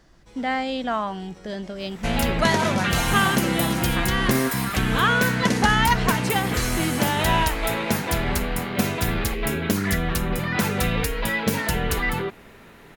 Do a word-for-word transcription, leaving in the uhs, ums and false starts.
ได้ลองเตือนตัวเองให้อยู่กับวันแบบนี้นะคะ